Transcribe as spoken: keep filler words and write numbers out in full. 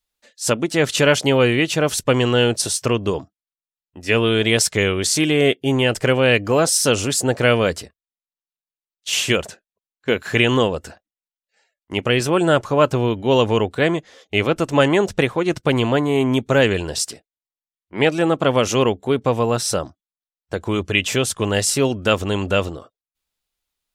События вчерашнего вечера вспоминаются с трудом. Делаю резкое усилие и, не открывая глаз, сажусь на кровати. Черт, как хреново-то. Непроизвольно обхватываю голову руками, и в этот момент приходит понимание неправильности. Медленно провожу рукой по волосам. Такую прическу носил давным-давно.